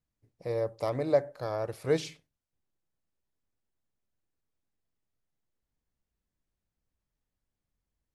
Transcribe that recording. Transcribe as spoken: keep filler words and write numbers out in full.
آه، بتعمل لك ريفرش.